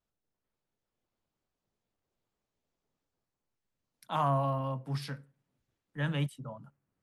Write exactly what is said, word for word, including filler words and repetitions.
啊、不是，人为启动的。